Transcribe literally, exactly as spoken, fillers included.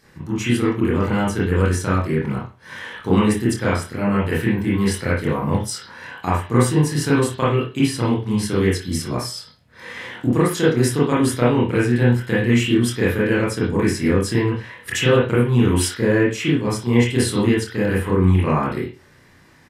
Puči z roku devatenáct set devadesát jedna. Komunistická strana definitivně ztratila moc a v prosinci se rozpadl i samotný Sovětský svaz. Uprostřed listopadu stanul prezident tehdejší Ruské federace Boris Jelcin v čele první ruské, či vlastně ještě sovětské reformní vlády.